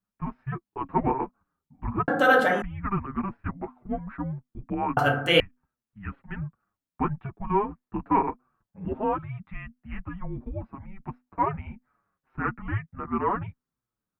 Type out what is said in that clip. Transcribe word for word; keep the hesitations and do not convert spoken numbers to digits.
तस्य अथवा बृहत्तरचण्डीगढनगरस्य बह्वंशम् उपाधत्ते, यस्मिन् पञ्चकुल तथा मोहाली चेत्येतयोः समीपस्थानि सैटेलैट् नगराणि